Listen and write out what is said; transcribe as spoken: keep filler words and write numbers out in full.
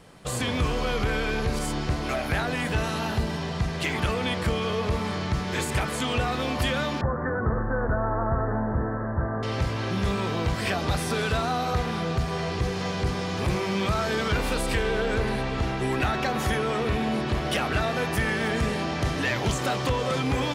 Si no me ves, no es realidad. Qué irónico, descapsulado un tiempo que no será. No, jamás será. Hay veces que una canción que habla de ti le gusta a todo el mundo.